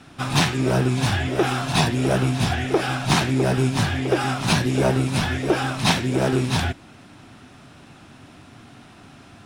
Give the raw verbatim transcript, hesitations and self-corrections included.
Ali Ali Ali Ali Ali Ali Ali Ali Ali Ali